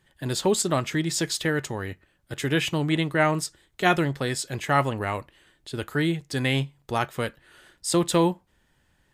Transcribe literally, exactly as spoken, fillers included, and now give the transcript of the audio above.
and is hosted on Treaty six territory, a traditional meeting grounds, gathering place, and traveling route to the Cree, Dene, Blackfoot, Saulteaux,